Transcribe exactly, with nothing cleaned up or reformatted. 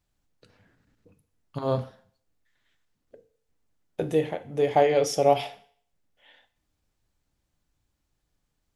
اه، دي ح... دي حقيقة الصراحة.